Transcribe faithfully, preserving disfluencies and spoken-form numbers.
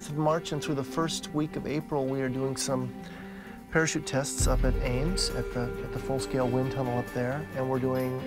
of March and through the first week of April, we are doing some parachute tests up at Ames at the, at the full-scale wind tunnel up there, and we're doing